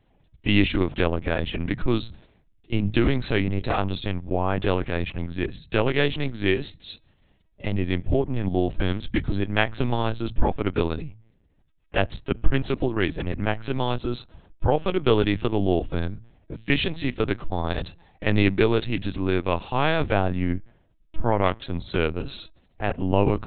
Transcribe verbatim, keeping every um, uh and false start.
the issue of delegation, because in doing so you need to understand why delegation exists. Delegation exists and is important in law firms because it maximizes profitability. That's the principal reason. It maximizes profitability for the law firm, efficiency for the client, and the ability to deliver higher value products and service at lower